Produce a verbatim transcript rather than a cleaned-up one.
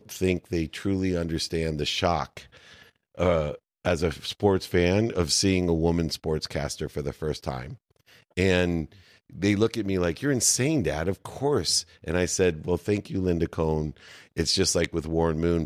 think they truly understand the shock uh, as a sports fan of seeing a woman sportscaster for the first time. And they look at me like, you're insane, Dad. Of course. And I said, well, thank you, Linda Cohn. It's just like with Warren Moon.